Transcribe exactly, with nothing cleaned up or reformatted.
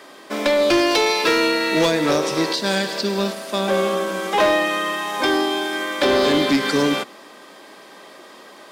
Why not hitchhike to a farm and be content?